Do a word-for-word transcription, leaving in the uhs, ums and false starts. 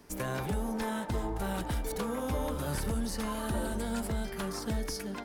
Ставлю на повтор, позволь заново касаться